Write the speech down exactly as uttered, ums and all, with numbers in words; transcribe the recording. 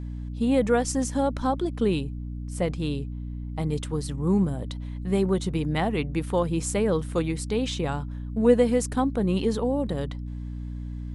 "He addresses her publicly," said he, "and it was rumored they were to be married before he sailed for Eustatia, whither his company is ordered."